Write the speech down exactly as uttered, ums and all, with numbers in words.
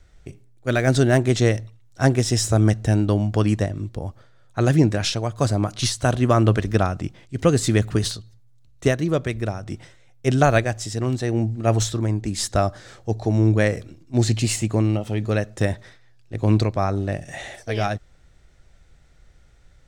quella canzone, anche, c'è, anche se sta mettendo un po' di tempo, alla fine ti lascia qualcosa, ma ci sta arrivando per gradi. Il progressive è questo, ti arriva per gradi. E là, ragazzi, se non sei un bravo strumentista o comunque musicisti con, fra virgolette, le contropalle, sì. ragazzi,